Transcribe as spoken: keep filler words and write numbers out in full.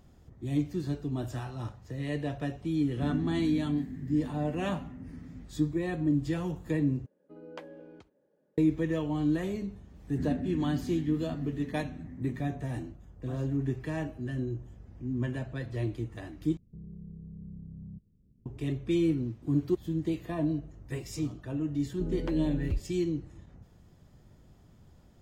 Yang itu satu masalah. Saya dapati ramai yang diarah supaya menjauhkan daripada orang lain, tetapi masih juga berdekat-dekatan, terlalu dekat dan mendapat jangkitan. Kita kempen untuk suntikan vaksin. Kalau disuntik dengan vaksin,